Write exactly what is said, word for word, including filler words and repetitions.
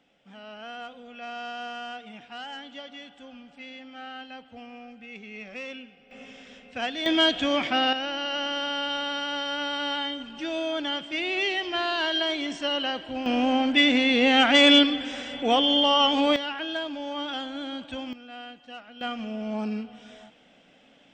هؤلاء حاججتم فيما لكم به علم فلم تحاجون فيما ليس لكم به علم والله يعلم وأنتم لا تعلمون